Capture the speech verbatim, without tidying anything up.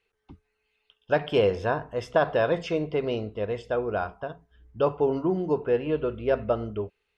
La chiesa è stata recentemente restaurata dopo un lungo periodo di abbandono.